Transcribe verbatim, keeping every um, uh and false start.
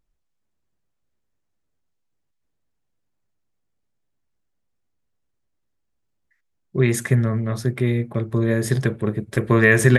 Uy, es que no, no sé qué, cuál podría decirte, porque te podría decir